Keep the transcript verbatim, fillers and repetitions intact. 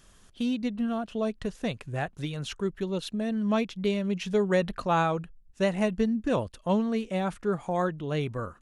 He did not like to think that the unscrupulous men might damage the Red Cloud that had been built only after hard labor.